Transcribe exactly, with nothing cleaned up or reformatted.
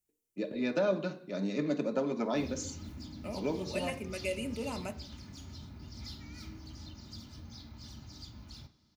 يا يا ده وده، يعني يا اما تبقى دوله جماعيه بس اه، او ما دوله بقول لك صناعيه. المجالين دول عامة.